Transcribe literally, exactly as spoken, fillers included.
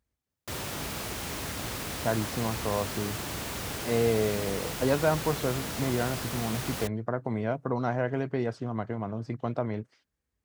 Carísimos todos, sí. Eh, allá te dan por suerte, me dieron así como un estipendio para comida, pero una vez era que le pedí así a mi mamá que me mandó un cincuenta mil.